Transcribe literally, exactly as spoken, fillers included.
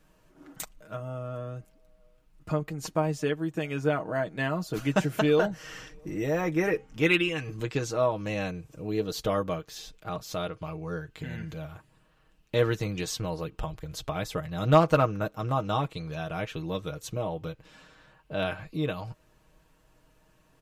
Uh, pumpkin spice everything is out right now, so get your fill. Yeah, get it, get it in, because oh man, we have a Starbucks outside of my work, mm. and uh, everything just smells like pumpkin spice right now. Not that I'm not, I'm not knocking that. I actually love that smell, but uh, you know,